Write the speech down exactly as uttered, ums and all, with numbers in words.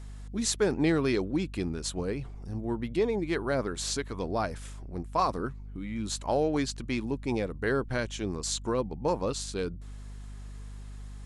We spent nearly a week in this way, and were beginning to get rather sick of the life when Father, who used always to be looking at a bare patch in the scrub above us, said,